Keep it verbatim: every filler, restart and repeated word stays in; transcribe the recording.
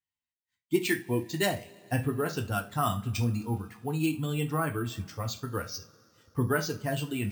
Get your quote today at Progressive dot com to join the over twenty-eight million drivers who trust Progressive. Progressive Casualty